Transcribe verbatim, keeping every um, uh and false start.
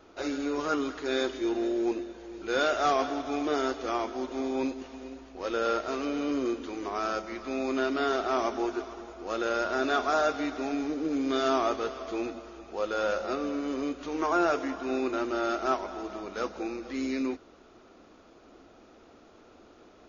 أيها الكافرون لا أعبد ما تعبدون ولا أنتم عابدون ما أعبد ولا أنا عابد ما عبدتم ولا أنتم عابدون ما أعبد لكم دينكم